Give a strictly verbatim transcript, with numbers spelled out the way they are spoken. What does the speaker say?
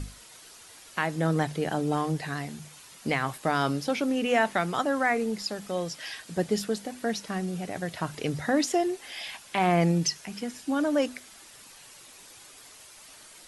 I've known Lefty a long time now from social media, from other writing circles, but this was the first time we had ever talked in person. And I just want to like